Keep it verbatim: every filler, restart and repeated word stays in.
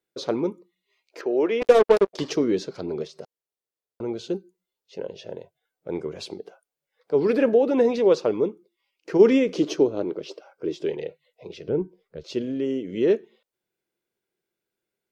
삶은 교리라고 하는 기초 위에서 갖는 것이다 하는 것은 지난 시간에 언급을 했습니다. 그러니까 우리들의 모든 행실과 삶은 교리에 기초한 것이다. 그리스도인의 행실은 그러니까 진리 위에